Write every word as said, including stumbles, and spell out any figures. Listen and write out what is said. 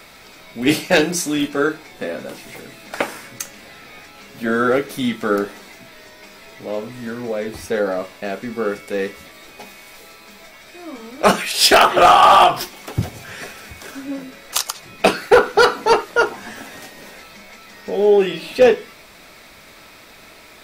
Weekend sleeper. Yeah, that's for sure. You're a keeper. Love your wife, Sarah. Happy birthday. Oh, shut up! Holy shit!